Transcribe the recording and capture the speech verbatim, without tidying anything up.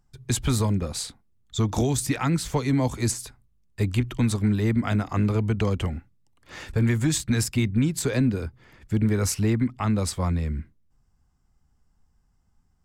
ist besonders. So groß die Angst vor ihm auch ist, er gibt unserem Leben eine andere Bedeutung. Wenn wir wüssten, es geht nie zu Ende, würden wir das Leben anders wahrnehmen.